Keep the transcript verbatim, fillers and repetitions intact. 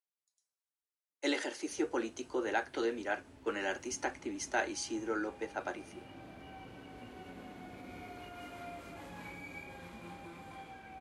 El ejercicio político del acto de mirar con el artista activista Isidro López Aparicio.